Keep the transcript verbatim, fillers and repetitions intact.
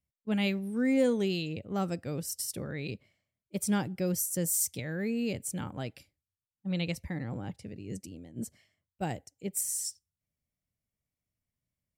when I really love a ghost story, it's not ghosts as scary. It's not like, I mean, I guess Paranormal Activity is demons, but it's,